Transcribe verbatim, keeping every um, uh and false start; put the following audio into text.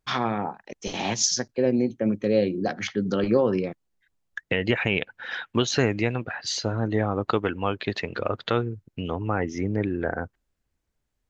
ه- تحسسك كده ان انت متراجع، لا مش للدرجه دي يعني. يعني دي حقيقة. بص، هي دي أنا بحسها ليها علاقة بالماركتينج أكتر، إن هم عايزين